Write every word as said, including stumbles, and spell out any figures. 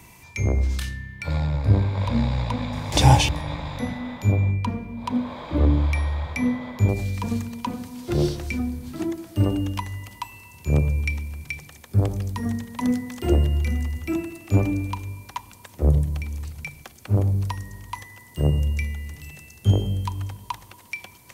Josh.